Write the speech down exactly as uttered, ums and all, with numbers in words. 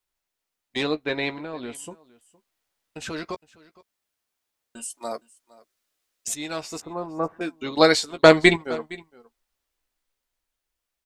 Bir yıllık deneyimini alıyorsun. Çocuk oluyorsun abi. Zihin hastasının nasıl duygular yaşadığını ben bilmiyorum.